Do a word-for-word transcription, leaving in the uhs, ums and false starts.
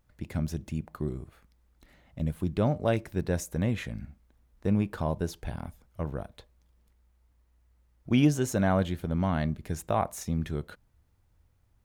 becomes a deep groove. And if we don't like the destination, then we call this path a rut. We use this analogy for the mind because thoughts seem to occur